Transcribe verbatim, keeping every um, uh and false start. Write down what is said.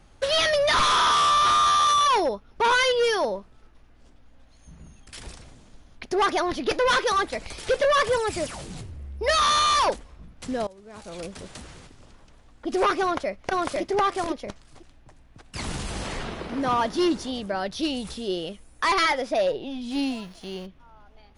Damn it, no! Behind you! Get the rocket launcher, get the rocket launcher! Get the rocket launcher! No! No, we're gonna have to lose this. Get the rocket launcher! launcher! Get the rocket launcher! No, G G, bro. G G. I had to say G G.